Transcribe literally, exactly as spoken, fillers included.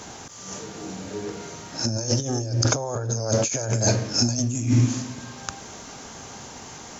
найди мне от кого родила чарли найди